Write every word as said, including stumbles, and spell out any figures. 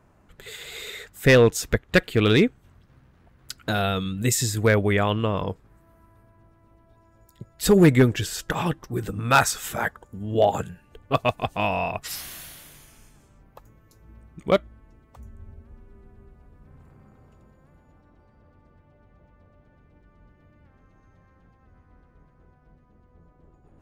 failed spectacularly. Um, this is where we are now. So we're going to start with Mass Effect one. What?